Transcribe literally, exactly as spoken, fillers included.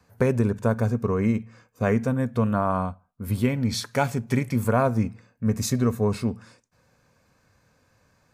πέντε λεπτά κάθε πρωί θα ήταν το να βγαίνεις κάθε τρίτη βράδυ με τη σύντροφό σου